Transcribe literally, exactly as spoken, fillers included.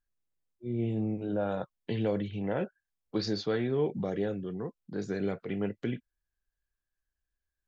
Y en la, en la original, pues eso ha ido variando, ¿no? Desde la primera película